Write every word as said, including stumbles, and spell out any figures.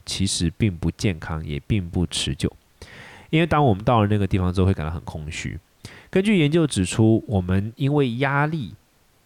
其实并不健康，也并不持久。因为当我们到了那个地方之后，会感到很空虚。根据研究指出，我们因为压力